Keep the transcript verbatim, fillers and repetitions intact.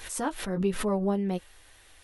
suffer before one may